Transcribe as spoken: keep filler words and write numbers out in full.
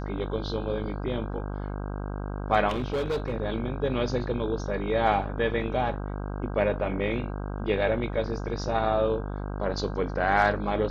que yo consumo de mi tiempo para un sueldo que realmente no es el que me gustaría devengar, y para también llegar a mi casa estresado, para soportar malos